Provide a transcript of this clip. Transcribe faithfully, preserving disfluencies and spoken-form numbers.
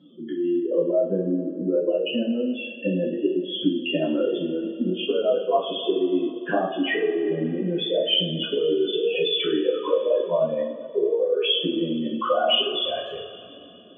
to be eleven red light cameras and then eight speed cameras. And they're, they're spread out across the city, concentrated in intersections where there's a history of red light running or speeding and crashes.